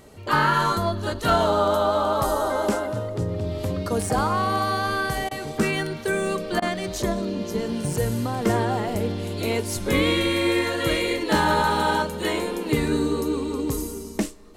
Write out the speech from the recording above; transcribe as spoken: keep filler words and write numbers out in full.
out the door. 'Cause I've been through plenty changes in my life. It's really nothing new.